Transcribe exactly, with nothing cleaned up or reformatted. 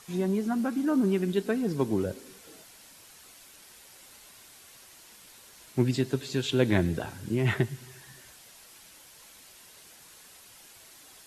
Ja nie znam Babilonu, nie wiem, gdzie to jest w ogóle. Mówicie, to przecież legenda, nie?